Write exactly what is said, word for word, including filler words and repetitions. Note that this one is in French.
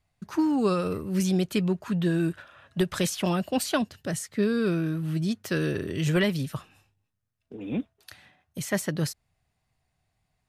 Du coup, euh, vous y mettez beaucoup de, de pression inconsciente parce que euh, vous dites euh, « je veux la vivre ». Oui. Et ça, ça doit